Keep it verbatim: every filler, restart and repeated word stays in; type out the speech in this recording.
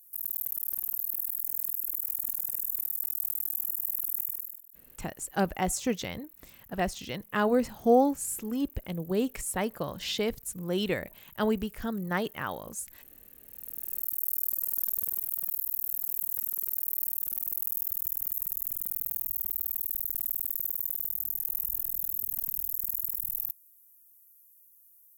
of estrogen, of estrogen, our whole sleep and wake cycle shifts later and we become night owls.